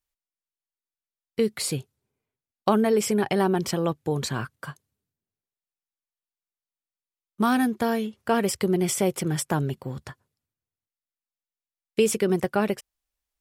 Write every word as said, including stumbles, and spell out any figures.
Yksi. Onnellisina elämänsä loppuun saakka. Maanantai kahdeskymmenesseitsemäs tammikuuta. viisikymmentäkahdeksan